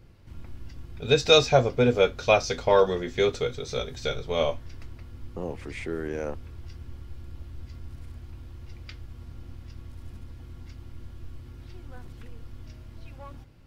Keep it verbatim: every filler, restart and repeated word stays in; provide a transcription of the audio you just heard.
This does have a bit of a classic horror movie feel to it to a certain extent as well. Oh, for sure, yeah.